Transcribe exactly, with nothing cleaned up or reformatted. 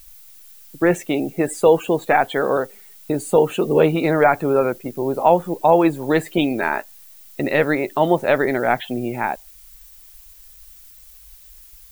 risking his social stature or his social, the way he interacted with other people. He was also always risking that in every, almost every interaction he had.